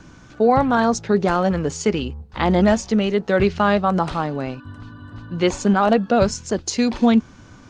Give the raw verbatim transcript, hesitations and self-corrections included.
four miles per gallon in the city, and an estimated thirty-five on the highway. This Sonata boasts a two point